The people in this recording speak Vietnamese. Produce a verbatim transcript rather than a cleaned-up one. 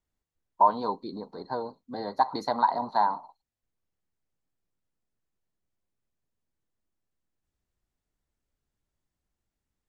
có nhiều kỷ niệm tuổi thơ, bây giờ chắc đi xem lại không sao.